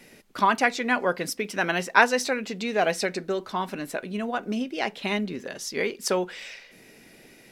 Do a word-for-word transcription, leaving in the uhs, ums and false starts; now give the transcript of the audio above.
contact your network and speak to them. And as, as I started to do that, I started to build confidence that, you know what, maybe I can do this, right? So